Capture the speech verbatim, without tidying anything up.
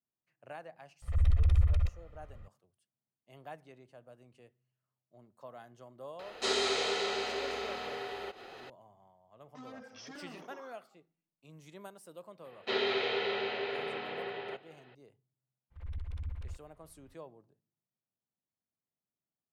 رد اشک سوزونده بود، صورتش رو رد انداخته بود، انقدر گریه کرد بعد اینکه اون کارو انجام داد. آه حالا میخوام ببخشم. چجوری منو ببخشی؟ اینجوری منو صدا کن تا ببخشم. منطقه هندیه، اشتباه نکن سیوطی آورده.